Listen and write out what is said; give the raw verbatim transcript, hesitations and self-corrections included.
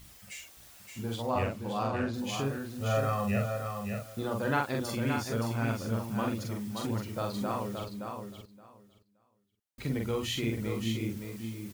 There's a lot yeah, of bloggers and shit that, um, yep, that, um, yep. you know, they're not M T V, so they don't have enough money to give two hundred thousand dollars. You can negotiate maybe, maybe